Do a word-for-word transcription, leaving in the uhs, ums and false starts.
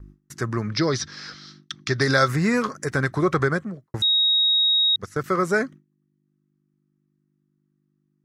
בלום, ג'ויס, כדי להבהיר את הנקודות הבאמת מורכבות בספר הזה,